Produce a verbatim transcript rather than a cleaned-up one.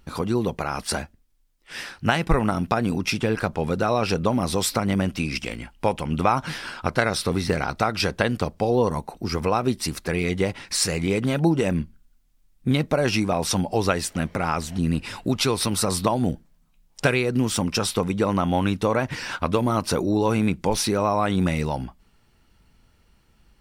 Chodil do práce. Najprv nám pani učiteľka povedala, že doma zostaneme týždeň, potom dva a teraz to vyzerá tak, že tento polorok už v lavici v triede sedieť nebudem. Neprežíval som ozajstné prázdniny, učil som sa z domu. Triednu som často videl na monitore a domáce úlohy mi posielala e-mailom.